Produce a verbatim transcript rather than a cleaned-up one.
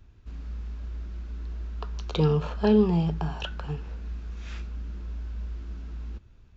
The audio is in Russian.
триумфальная арка.